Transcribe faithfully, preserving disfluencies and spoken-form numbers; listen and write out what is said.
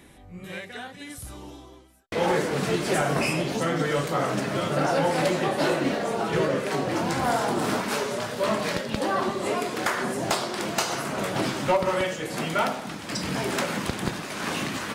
Always consigliamo quando io parlo, dobro večer svima.